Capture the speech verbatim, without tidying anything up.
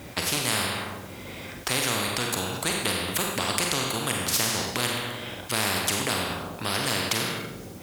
Khi nào? Thế rồi tôi cũng quyết định vứt bỏ cái tôi của mình sang một bên và chủ động mở lời trước.